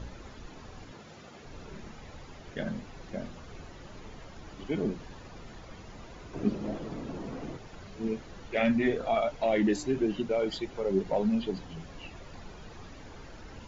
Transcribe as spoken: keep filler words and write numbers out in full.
Yani, yani güzel olur. Kendi ailesi belki daha yüksek para verip almaya çalışacak.